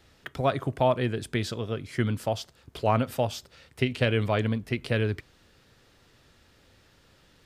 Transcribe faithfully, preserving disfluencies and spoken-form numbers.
political party that's basically like human first, planet first, take care of the environment, take care of the people.